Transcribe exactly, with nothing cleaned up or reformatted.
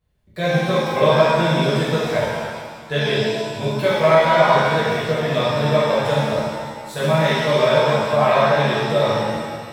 ଏକାଧିକ ଖଳବାଦ୍ୟ ନିୟୋଜିତ ଥାଏ, ତେବେ ମୁଖ୍ୟ କଳାକାର ଆଉଥରେ ଗୀତଟି ନ ଧରିବା ପର୍ଯ୍ୟନ୍ତ ସେମାନେ ଏକ ଲୟବଦ୍ଧ ଆଳାପରେ ଲିପ୍ତ ରହନ୍ତି।